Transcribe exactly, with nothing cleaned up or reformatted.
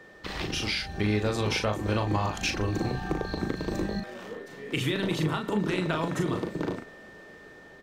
Schon spät, also schlafen wir noch mal acht Stunden. Ich werde mich im Handumdrehen darum kümmern.